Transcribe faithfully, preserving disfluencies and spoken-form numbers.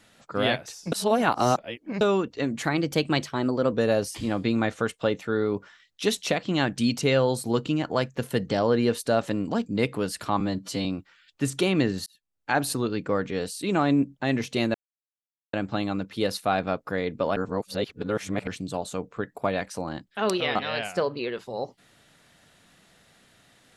correct? Yes. So yeah, uh, so I'm trying to take my time a little bit as, you know, being my first playthrough, just checking out details, looking at like the fidelity of stuff. And like Nick was commenting, this game is absolutely gorgeous. You know, I, I understand that I'm playing on the P S five upgrade, but like the version is also pretty, quite excellent. Oh yeah, uh, no, yeah. It's still beautiful.